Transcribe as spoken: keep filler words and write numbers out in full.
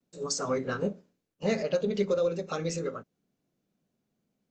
সমস্যা হয় গ্রামে। হ্যাঁ, এটা তুমি ঠিক কথা বলেছো, ফার্মেসির ব্যাপার।